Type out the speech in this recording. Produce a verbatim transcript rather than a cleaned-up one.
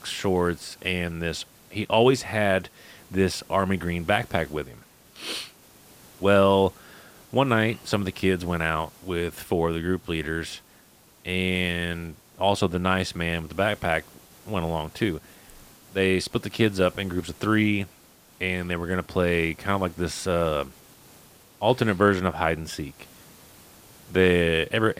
shorts and this. He always had this army green backpack with him. Well, one night, some of the kids went out with four of the group leaders, and also the nice man with the backpack went along too. They split the kids up in groups of three, and they were going to play kind of like this uh, alternate version of hide and seek. The every